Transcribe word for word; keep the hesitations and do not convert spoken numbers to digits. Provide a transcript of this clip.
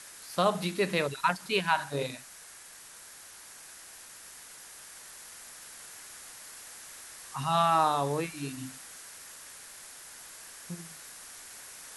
सब जीते थे और लास्ट ही हार गए हैं। हाँ वही।